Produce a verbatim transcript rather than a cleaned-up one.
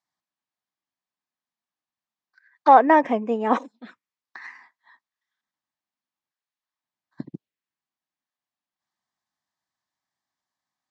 哦，那肯定要。